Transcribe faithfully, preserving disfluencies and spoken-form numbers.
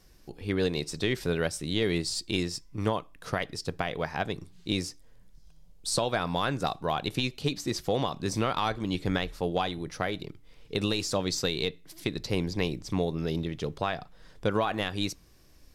he really needs to do for the rest of the year is is not create this debate we're having, is solve our minds up, right? If he keeps this form up, there's no argument you can make for why you would trade him. At least, obviously, it fit the team's needs more than the individual player. But right now, he's